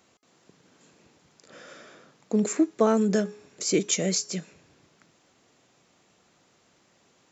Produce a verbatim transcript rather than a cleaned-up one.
кунг фу панда все части